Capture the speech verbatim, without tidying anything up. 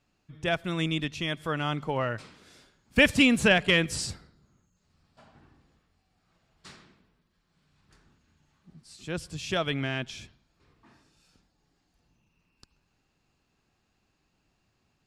Definitely need to chant for an encore. fifteen seconds. It's just a shoving match.